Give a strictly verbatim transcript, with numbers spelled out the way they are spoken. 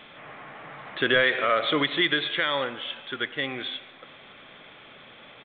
today. Uh, so we see this challenge to the king's